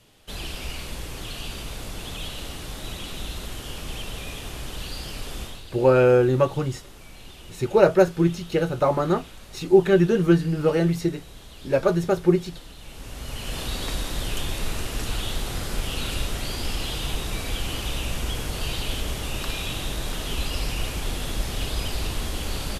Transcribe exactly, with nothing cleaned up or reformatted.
Pour euh, les macronistes. C'est quoi la place politique qui reste à Darmanin si aucun des deux ne veut, ne veut rien lui céder? Il n'a pas d'espace politique.